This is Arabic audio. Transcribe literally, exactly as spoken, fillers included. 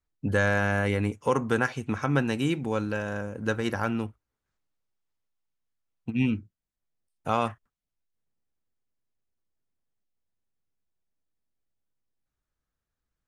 ده يعني قرب ناحية محمد نجيب ولا ده بعيد عنه؟ امم. اه.